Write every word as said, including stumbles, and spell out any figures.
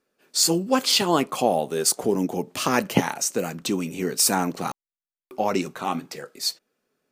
So what shall I call this quote-unquote podcast that I'm doing here at SoundCloud? Audio commentaries.